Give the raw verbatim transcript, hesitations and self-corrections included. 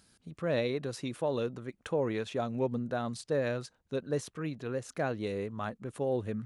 he prayed as he followed the victorious young woman downstairs that l'esprit de l'escalier might befall him.